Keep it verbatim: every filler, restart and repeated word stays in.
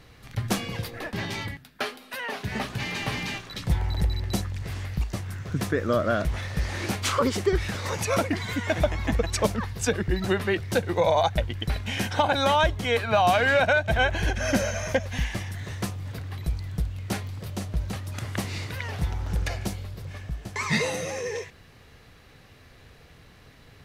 It's a bit like that. What are you doing? I don't know what I'm doing with it, do I? I like it though.